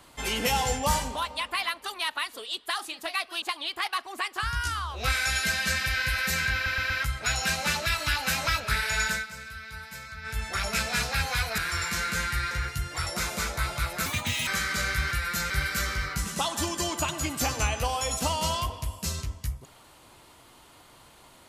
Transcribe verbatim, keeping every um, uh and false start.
theo ngon. Một nhà Thái Lan中nhà反水一早前隨街對唱與睇白共產操。到處都整件長鞋來闖。